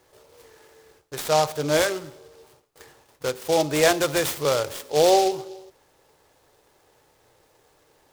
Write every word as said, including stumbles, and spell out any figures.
this afternoon that form the end of this verse. All